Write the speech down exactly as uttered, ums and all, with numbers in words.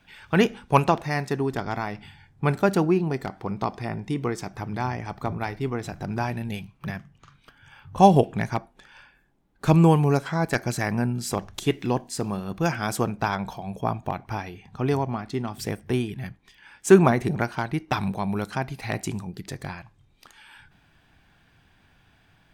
คราวนี้ผลตอบแทนจะดูจากอะไรมันก็จะวิ่งไปกับผลตอบแทนที่บริษัททำได้ครับกำไรที่บริษัททำได้นั่นเองนะข้อหกนะครับคำนวณมูลค่าจากกระแสเงินสดคิดลดเสมอเพื่อหาส่วนต่างของความปลอดภัยเขาเรียกว่า margin of safety นะซึ่งหมายถึงราคาที่ต่ำกว่ามูลค่าที่แท้จริงของกิจการ